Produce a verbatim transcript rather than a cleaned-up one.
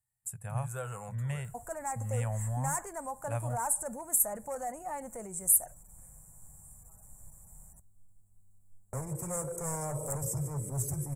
et cetera. Mais néanmoins, రాష్ట్ర భూమి సరిపోదని ఆయన తెలియజేశారు. రైతుల పరిస్థితి దుస్థితి